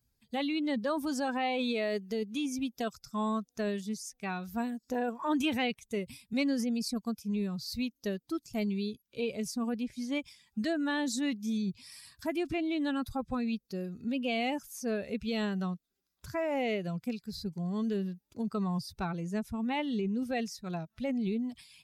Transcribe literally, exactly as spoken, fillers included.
La Lune dans vos oreilles de dix-huit heures trente jusqu'à vingt heures en direct. Mais nos émissions continuent ensuite toute la nuit et elles sont rediffusées demain jeudi. Radio Pleine Lune quatre-vingt-treize virgule huit mégahertz. Eh bien, dans très, dans quelques secondes, on commence par les informels, les nouvelles sur la pleine lune